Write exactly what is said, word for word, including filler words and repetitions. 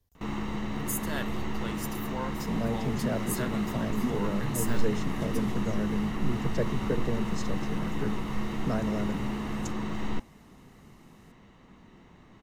Instead, he placed fourth, nineteen chapters of a plan for an organization called InfraGard, and we protected critical infrastructure after nine eleven.